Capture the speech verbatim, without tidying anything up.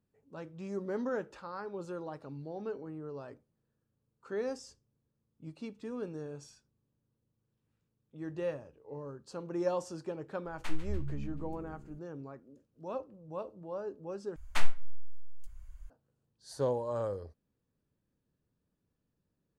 Like, do you remember a time, was there like a moment when you were like, Chris, you keep doing this, you're dead, or somebody else is going to come after you because you're going after them? Like, what, what, what was there? So, uh,